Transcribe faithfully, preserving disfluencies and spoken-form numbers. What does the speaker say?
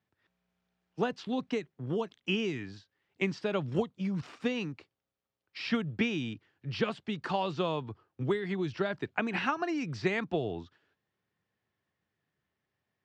Let's look at what is instead of what you think should be just because of where he was drafted. I mean, how many examples